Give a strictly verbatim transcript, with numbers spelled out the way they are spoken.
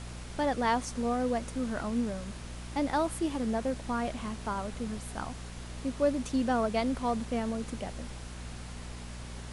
But at last Laura went to her own room, and Elsie had another quiet half hour to herself before the tea bell again called the family together.